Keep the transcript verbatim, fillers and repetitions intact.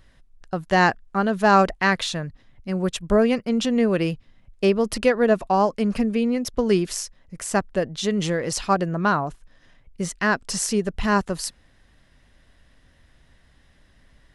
of that unavowed action in which brilliant ingenuity, able to get rid of all inconvenient beliefs, except that ginger is hot in the mouth, is apt to see the path of